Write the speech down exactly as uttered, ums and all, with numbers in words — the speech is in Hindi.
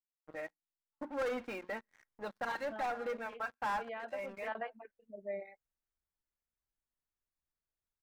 जाए। वही चीज है, जब सारे हाँ फैमिली ये मेंबर साथ में या तो कुछ रहेंगे। ज्यादा ही बच्चे हो गए हैं।